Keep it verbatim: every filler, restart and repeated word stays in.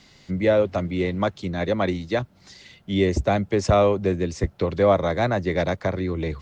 enviado también maquinaria amarilla y esta ha empezado desde el sector de Barragán a llegar acá a Río Lejos.